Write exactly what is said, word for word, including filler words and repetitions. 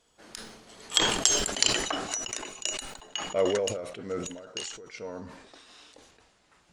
I will have to move the micro switch arm.